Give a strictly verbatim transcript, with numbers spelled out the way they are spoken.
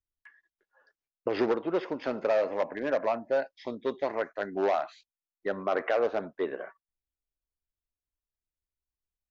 Les obertures concentrades a la primera planta són totes rectangulars i emmarcades amb pedra.